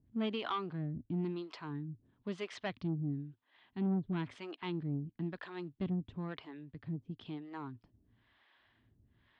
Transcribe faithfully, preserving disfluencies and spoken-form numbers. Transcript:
Lady Ongar, in the meantime, was expecting him, and was waxing angry and becoming bitter toward him because he came not.